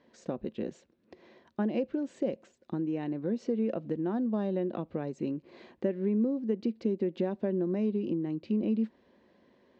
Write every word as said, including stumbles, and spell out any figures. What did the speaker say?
stoppages. On April sixth, on the anniversary of the nonviolent uprising that removed the dictator Jafar Numeri in nineteen eighty-four,